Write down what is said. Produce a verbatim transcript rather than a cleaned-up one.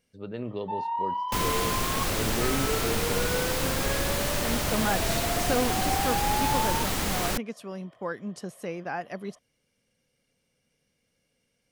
within global sports today is very important. Thanks so much. So, just for people that don't know, I think it's really important to say that every